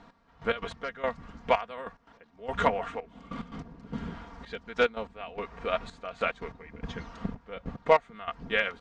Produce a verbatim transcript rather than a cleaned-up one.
but it was bigger, badder, and more colourful. Except they didn't have that look, that's, that's actually quite bitching. But apart from that, yeah, it was